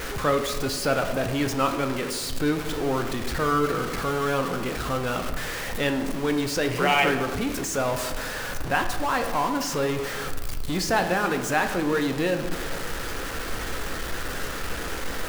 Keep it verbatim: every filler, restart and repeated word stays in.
approach the setup, that he is not going to get spooked or deterred or turn around or get hung up. And when you say history right. repeats itself, that's why, honestly, you sat down exactly where you did